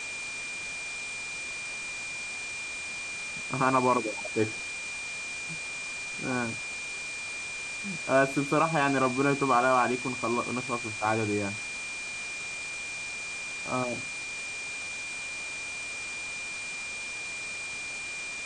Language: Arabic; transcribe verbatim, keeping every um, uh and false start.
انا برضه على فكره. آه. بس بصراحه يعني ربنا يتوب عليا وعليكم ونخلص ونخلص من السعاده دي يعني. اه.